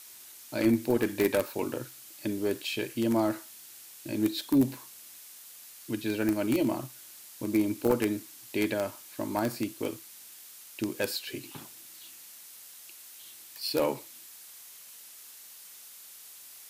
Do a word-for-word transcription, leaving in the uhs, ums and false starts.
uh, imported data folder in which uh, E M R, in which Sqoop, which is running on E M R, would be importing data from MySQL to S three. So